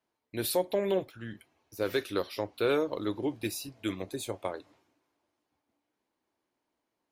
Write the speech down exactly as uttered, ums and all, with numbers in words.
Ne s'entendant plus avec leur chanteur, le groupe décide de monter sur Paris.